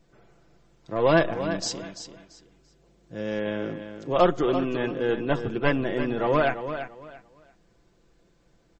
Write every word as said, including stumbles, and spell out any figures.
روائع المسيح. وأرجو أن ناخد لبالنا أن روائع